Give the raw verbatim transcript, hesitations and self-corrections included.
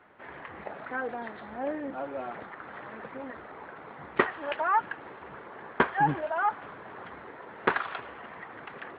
Đâu đâu. Ừ. Đâu rồi. Người đó. Người đó.